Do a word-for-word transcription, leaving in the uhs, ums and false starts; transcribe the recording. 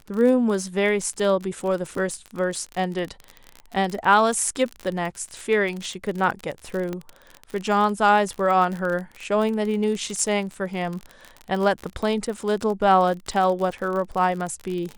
The room was very still before the first verse ended, and Alice skipped the next, fearing she could not get through, for John's eyes were on her, showing that he knew she sang for him, and let the plaintive little ballad tell what her reply must be.